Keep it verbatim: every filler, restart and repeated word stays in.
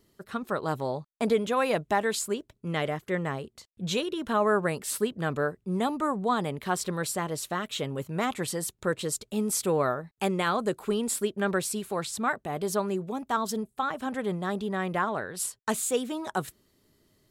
comfort level and enjoy a better sleep night after night. J D Power ranks Sleep Number number one in customer satisfaction with mattresses purchased in-store. And now the Queen Sleep Number C four Smart Bed is only one thousand five hundred ninety-nine dollars, a saving of